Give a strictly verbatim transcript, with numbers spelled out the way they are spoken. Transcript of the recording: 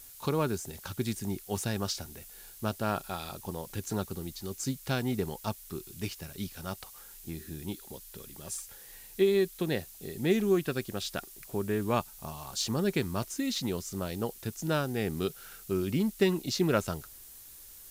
これはですね確実に抑えましたんで、またあこの哲学の道のツイッターにでもアップできたらいいかなというふうに思っております。えー、っとねメールをいただきました。これはあ島根県松江市にお住まいの鉄ナーネーム林天石村さん